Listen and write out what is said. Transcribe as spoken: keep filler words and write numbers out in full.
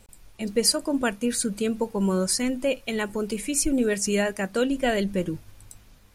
Empezó a compartir su tiempo como docente en la Pontificia Universidad Católica del Perú.